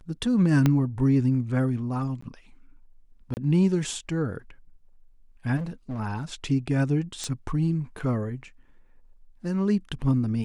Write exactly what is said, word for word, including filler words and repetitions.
The two men were breathing very loudly, but neither stirred, and at last he gathered supreme courage and leaped upon the meat.